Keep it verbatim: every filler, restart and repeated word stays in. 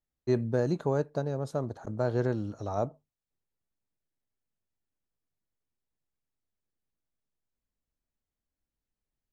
يبقى ليك هوايات تانية مثلا بتحبها غير الألعاب؟